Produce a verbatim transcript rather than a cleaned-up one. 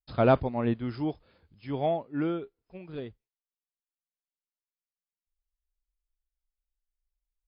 sera là pendant les deux jours durant le congrès.